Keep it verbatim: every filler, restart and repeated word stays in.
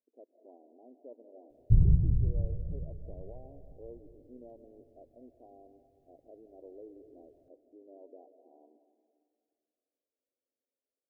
text line, nine seven one, two zero K X R Y, or you can email me at any time at heavy metal ladies night at gmail dot com.